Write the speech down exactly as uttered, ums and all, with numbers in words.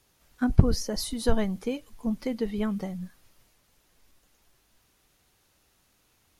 Impose sa suzeraineté au comté de Vianden.